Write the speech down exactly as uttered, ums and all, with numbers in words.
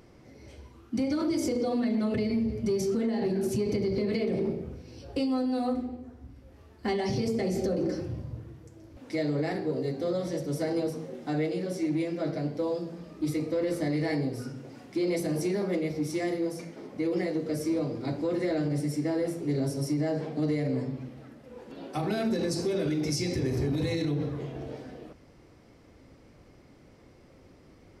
¿De dónde se toma el nombre de Escuela veintisiete de febrero? En honor a la gesta histórica que a lo largo de todos estos años ha venido sirviendo al cantón y sectores aledaños, quienes han sido beneficiarios de una educación acorde a las necesidades de la sociedad moderna. Hablar de la Escuela veintisiete de febrero